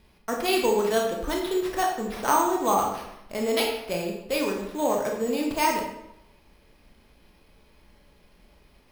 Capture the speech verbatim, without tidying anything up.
Our table was of the puncheons cut from solid logs, and the next day they were the floor of the new cabin.